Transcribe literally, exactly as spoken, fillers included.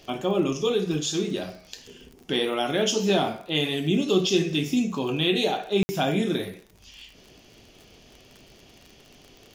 marcaban los goles del Sevilla. Pero la Real Sociedad, en el minuto ochenta y cinco, Nerea e Izaguirre